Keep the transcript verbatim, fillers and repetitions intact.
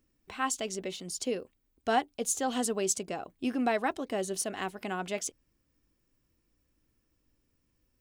past exhibitions too, but it still has a ways to go. You can buy replicas of some African objects